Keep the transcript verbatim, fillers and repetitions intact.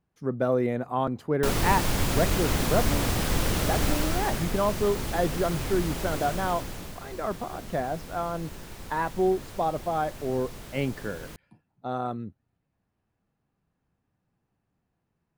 Rebellion on Twitter at Reckless Rebel. That's where we're at. You can also, as I'm sure you found out now, find our podcast on Apple, Spotify, or Anchor. Um,